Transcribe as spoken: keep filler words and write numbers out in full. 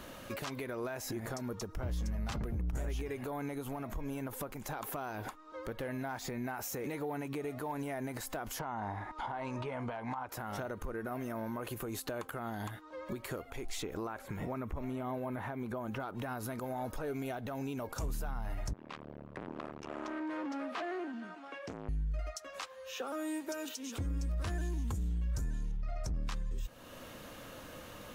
You come get a lesson. You come with depression and I bring depression. Gotta get it going, niggas wanna put me in the fucking top five, but they're not shit, not sick. Nigga wanna get it going, yeah, nigga stop trying. I ain't getting back my time. Try to put it on me, I'ma mark you before you start crying. We could pick shit, locksmith. Wanna put me on, wanna have me going drop downs. Ain't gon' wanna play with me, I don't need no cosign. Shawty bad, she give me pain.